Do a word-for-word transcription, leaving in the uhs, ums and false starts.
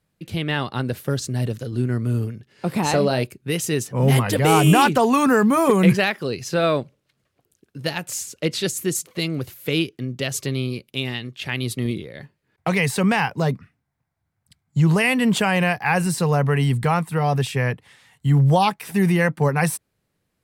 It came out on the first night of the lunar moon. Okay. So like this is oh meant my to God, be. Not the lunar moon. Exactly. So that's it's just this thing with fate and destiny and Chinese New Year. Okay, so Matt, like you land in China as a celebrity, you've gone through all the shit, you walk through the airport, and I